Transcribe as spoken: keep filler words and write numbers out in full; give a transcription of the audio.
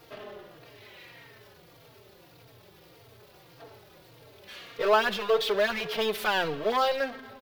Elijah looks around. He can't find one